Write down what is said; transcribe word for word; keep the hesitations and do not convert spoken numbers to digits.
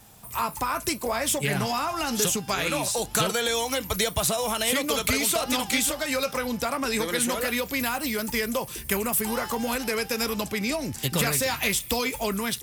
apático a eso, yeah. que no hablan de so, su país. Bueno, Oscar so, de León el día pasado, Janeiro, sí, no, le quiso, no, no quiso que yo le preguntara, me dijo que él no quería opinar y yo entiendo que una figura como él debe tener una opinión, ya sea estoy o no estoy.